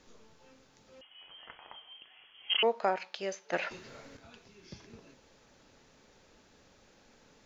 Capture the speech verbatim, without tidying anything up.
рок оркестр